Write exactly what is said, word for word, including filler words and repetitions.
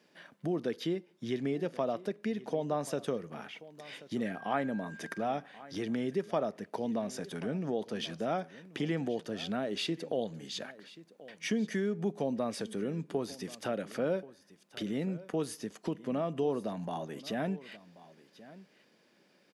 Buradaki yirmi yedi faraddlık bir kondansatör var. Yine aynı mantıkla yirmi yedi faraddlık kondansatörün voltajı da pilin voltajına eşit olmayacak. Çünkü bu kondansatörün pozitif tarafı pilin pozitif kutbuna doğrudan bağlı iken